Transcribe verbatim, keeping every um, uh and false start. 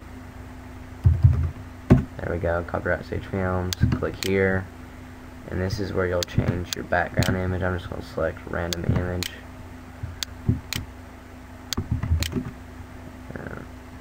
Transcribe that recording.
There we go, copyright Sage Films. Click here, and this is where you'll change your background image. I'm just going to select random image.